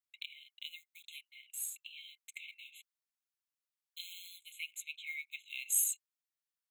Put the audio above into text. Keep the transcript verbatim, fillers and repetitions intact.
and inner worldliness and kind of all the things we carry with us